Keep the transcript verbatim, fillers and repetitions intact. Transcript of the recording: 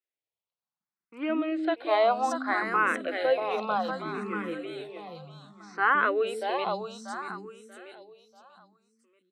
Wiem nsakrae ho nkaema a efa wiem a ebi saa awo yi tumi